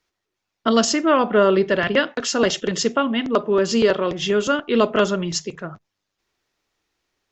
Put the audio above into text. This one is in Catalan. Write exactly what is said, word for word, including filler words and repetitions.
En la seva obra literària excel·leix principalment la poesia religiosa i la prosa mística.